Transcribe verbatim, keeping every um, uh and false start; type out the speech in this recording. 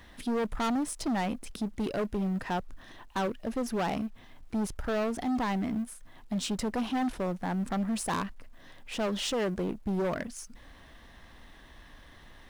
If you will promise tonight to keep the opium cup out of his way, these pearls and diamonds," and she took a handful of them from her sack, "shall assuredly be yours."